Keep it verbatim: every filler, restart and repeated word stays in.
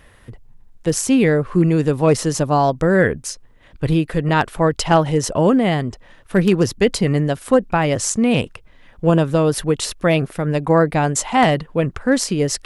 the seer who knew the voices of all birds. But he could not foretell his own end, for he was bitten in the foot by a snake, one of those which sprang from the Gorgon's head when Perseus